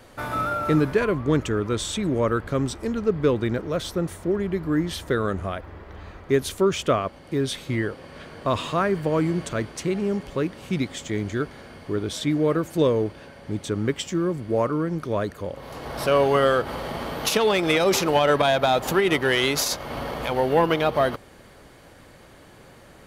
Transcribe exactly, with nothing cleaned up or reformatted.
In the dead of winter, the seawater comes into the building at less than forty degrees Fahrenheit. Its first stop is here, a high-volume titanium plate heat exchanger where the seawater flow meets a mixture of water and glycol. So we're chilling the ocean water by about three degrees, and we're warming up our